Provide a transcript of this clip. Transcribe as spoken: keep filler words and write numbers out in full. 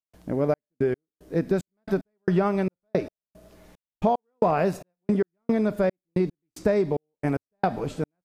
And what I could do, it just meant that they were young in the faith. Paul realized that when you're young in the faith, you need to be stable and established, and